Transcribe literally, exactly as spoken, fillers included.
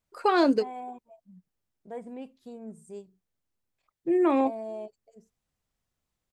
Quando? É, dois mil e quinze. Não. É,